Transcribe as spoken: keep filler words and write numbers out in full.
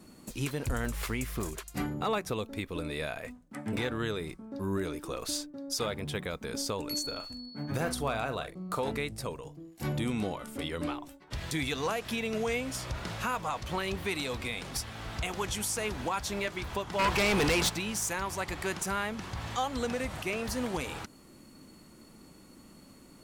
even earn free food. I like to look people in the eye, get really, really close, so I can check out their soul and stuff. That's why I like Colgate Total. Do more for your mouth. Do you like eating wings? How about playing video games? And would you say watching every football game in H D sounds like a good time? Unlimited games and wings.